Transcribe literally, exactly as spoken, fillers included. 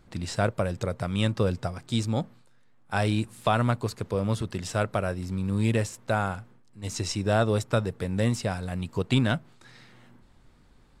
utilizar para el tratamiento del tabaquismo. Hay fármacos que podemos utilizar para disminuir esta necesidad o esta dependencia a la nicotina.